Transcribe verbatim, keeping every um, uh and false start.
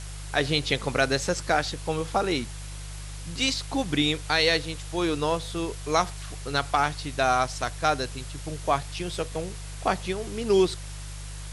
a gente tinha comprado essas caixas, como eu falei. Descobrimos, aí a gente foi o nosso, lá na parte da sacada tem tipo um quartinho, só que é um quartinho minúsculo.